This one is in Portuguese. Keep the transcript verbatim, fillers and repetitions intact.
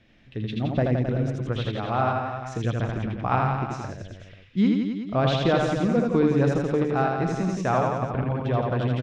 que a gente não pegue trânsito para chegar lá, que seja perto de um parque, etcétera. E eu acho que a segunda coisa, e essa foi a essencial, a primordial para a gente